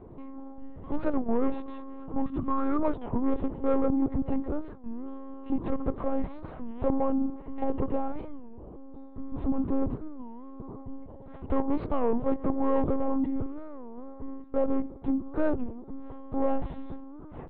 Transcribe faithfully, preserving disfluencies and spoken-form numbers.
Was at worst, most admire the most horrific villain you can think of. He took the price. Someone had to die. Someone did. Don't respond like the world around you. Rather do good. Bless.